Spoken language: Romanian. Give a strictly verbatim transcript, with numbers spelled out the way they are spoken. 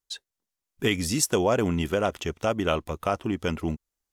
Există oare un nivel acceptabil al păcatului pentru un